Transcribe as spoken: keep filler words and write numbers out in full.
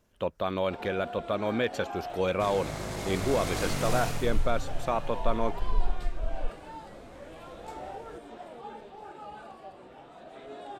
tota noin, kellä tota noin metsästyskoira on, niin huomisesta lähtien pääs saa tota noin